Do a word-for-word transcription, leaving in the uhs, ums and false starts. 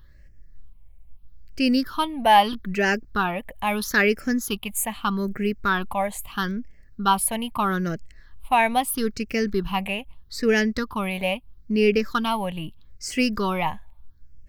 তিনিখন bulk drug park আৰু চাৰিখন চিকিৎসা সামগ্ৰী পাৰ্কৰ স্থান বাছনিকৰণত ফাৰ্মাচিউটিকেল বিভাগে চূড়ান্ত কৰিলে নিৰ্দেশনাৱলীঃ শ্ৰী গৌড়া